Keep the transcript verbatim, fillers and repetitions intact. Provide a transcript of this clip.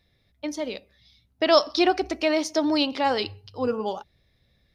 En serio. Pero quiero que te quede esto muy en claro y